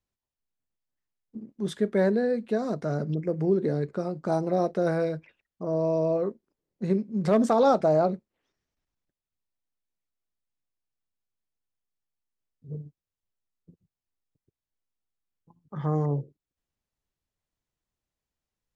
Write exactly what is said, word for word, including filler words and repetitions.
उसके पहले क्या आता है, मतलब भूल गया। का, कांगड़ा आता है, और हिम- धर्मशाला आता है यार। हाँ